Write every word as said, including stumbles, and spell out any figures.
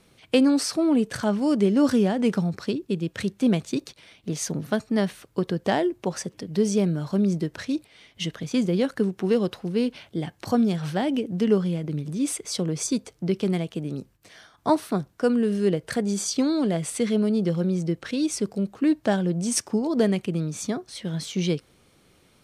énonceront les travaux des lauréats des Grands Prix et des prix thématiques. Ils sont vingt-neuf au total pour cette deuxième remise de prix. Je précise d'ailleurs que vous pouvez retrouver la première vague de lauréats deux mille dix sur le site de Canal Académie. Enfin, comme le veut la tradition, la cérémonie de remise de prix se conclut par le discours d'un académicien sur un sujet